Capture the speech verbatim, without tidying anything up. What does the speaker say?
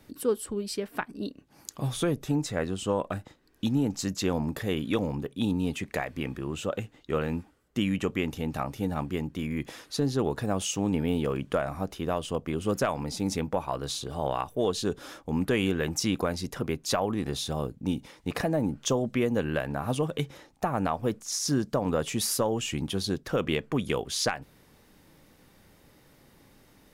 做出一些反应。哦，所以听起来就是说，哎，一念之间，我们可以用我们的意念去改变。比如说，哎，有人地狱就变天堂，天堂变地狱，甚至我看到书里面有一段，然后提到说，比如说在我们心情不好的时候啊，或者是我们对于人际关系特别焦虑的时候，你你看到你周边的人啊，他说，哎，大脑会自动的去搜寻，就是特别不友善。